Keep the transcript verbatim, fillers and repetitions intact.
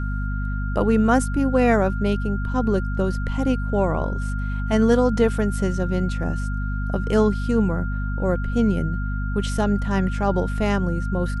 But we must beware of making public those petty quarrels and little differences of interest, of ill humor or opinion, which sometimes trouble families most